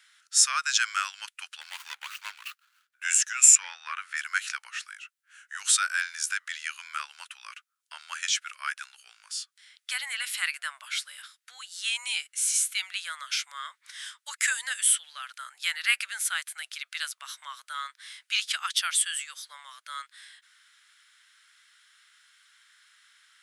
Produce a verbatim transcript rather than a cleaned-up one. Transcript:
Sadəcə məlumat toplamaqla başlamır, düzgün sualları verməklə başlayır. Yoxsa əlinizdə bir yığın məlumat olar, amma heç bir aydınlıq olmaz. Gəlin elə fərqdən başlayaq. Bu yeni sistemli yanaşma o köhnə üsullardan, yəni rəqibin saytına girib biraz baxmaqdan, bir-iki açar sözü yoxlamaqdan,